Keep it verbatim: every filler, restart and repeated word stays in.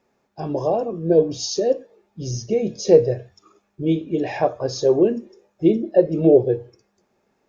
Amɣar ma wesser yezga yettader, mi ilḥeq asawen din ad immuɣben.